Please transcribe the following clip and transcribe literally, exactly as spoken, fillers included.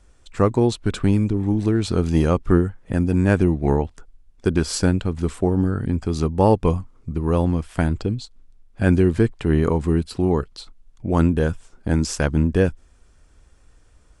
struggles between the rulers of the upper and the netherworld, the descent of the former into Xibalba, the realm of phantoms, and their victory over its lords, one death and seven deaths.